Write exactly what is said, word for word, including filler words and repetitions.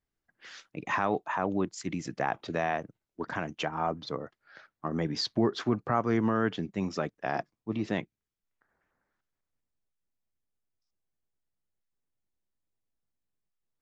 Like how how would cities adapt to that? What kind of jobs or or maybe sports would probably emerge and things like that. What do you think?